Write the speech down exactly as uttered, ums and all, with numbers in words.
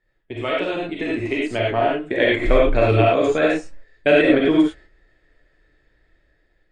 Mit weiteren Identitätsmerkmalen wie einem geklauten Personalausweis werden die Ermittlungs